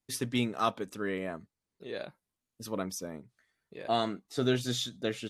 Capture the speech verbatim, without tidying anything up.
used to being up at three a.m. Yeah, is what I'm saying. Yeah. Um. So there's this. There's